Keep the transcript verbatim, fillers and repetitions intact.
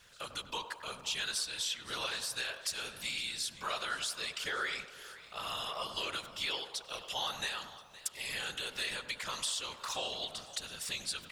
of the book of Genesis, you realize that uh, these brothers, they carry uh, a load of guilt upon them, and uh, they have become so cold to the things of